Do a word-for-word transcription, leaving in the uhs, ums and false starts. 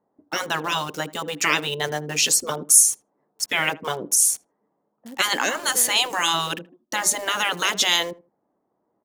on the road. Like, you'll be driving, and then there's just monks, spirited monks. And then on the same road, there's another legend